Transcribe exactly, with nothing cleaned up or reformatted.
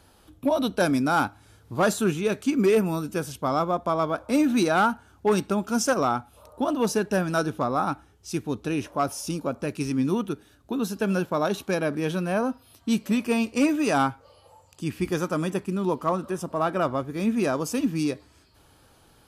Quando terminar, vai surgir aqui mesmo, onde tem essas palavras, a palavra enviar ou então cancelar. Quando você terminar de falar, se for três, quatro, cinco, até quinze minutos, quando você terminar de falar, espere abrir a janela e clica em enviar, que fica exatamente aqui no local onde tem essa palavra gravar, fica em enviar, você envia.